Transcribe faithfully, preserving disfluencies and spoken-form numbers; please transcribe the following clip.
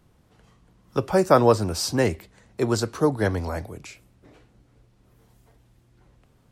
The Python wasn't a snake, it was a programming language.